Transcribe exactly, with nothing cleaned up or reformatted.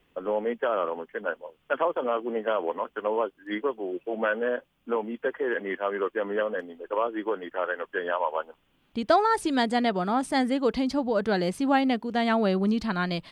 အလွန်မင်းကြတာတော့မဖြစ်နိုင်ပါဘူး၂၀၁၅ခုနှစ်ကပေါ့နော်ကျွန်တော်ကဈေးကွက်ကိုပုံမှန်နဲ့လုံပြီးတက်ခဲ့တဲ့အနေအထားပြီးတော့ပြန်မရောက်နိုင်နေတယ်ကမ္ဘာဈေးကွက်အနေအထားတိုင်းတော့ပြန်ရမှာပါဒီသုံးလစီမံချက်နဲ့ပေါ့နော်စံဈေးကိုထိန်းချုပ်ဖို့အတွက်လည်းစီးပွားရေးနဲ့ကုသရေးဝန်ကြီးဌာနနဲ့